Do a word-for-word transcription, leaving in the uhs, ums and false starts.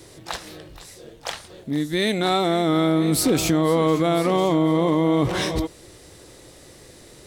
میبینم سه شو برا